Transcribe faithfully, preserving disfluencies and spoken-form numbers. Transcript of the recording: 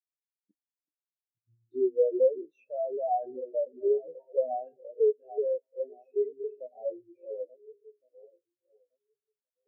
Die Valenzschale einer Ladungskerne ist der von chemischer Eigenschaft.